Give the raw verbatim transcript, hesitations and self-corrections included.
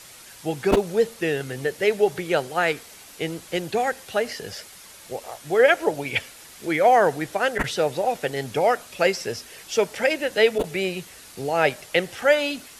will go with them and that they will be a light in, in dark places. Wherever we, we are, we find ourselves often in dark places. So pray that they will be light, and pray